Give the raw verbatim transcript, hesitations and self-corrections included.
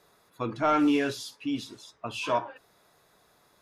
Fontana's pieces are short.